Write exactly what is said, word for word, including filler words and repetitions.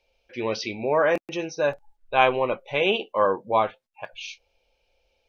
If you want to see more engines that, that I want to paint or watch